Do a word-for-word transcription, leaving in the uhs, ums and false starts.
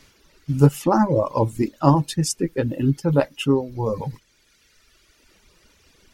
The flower of the artistic and intellectual world.